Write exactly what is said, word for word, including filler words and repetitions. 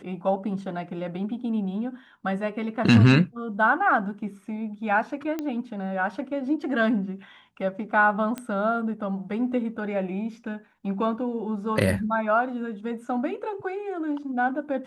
igual o pincher, né? Que ele é bem pequenininho, mas é aquele cachorrinho Uhum. danado que se que acha que é gente, né? Acha que é gente grande, quer ficar avançando, então bem territorialista, enquanto os outros É. maiores às vezes são bem tranquilos, nada